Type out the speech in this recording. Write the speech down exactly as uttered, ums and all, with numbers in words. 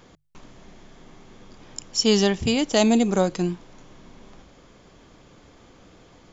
caesar fiat эмили broken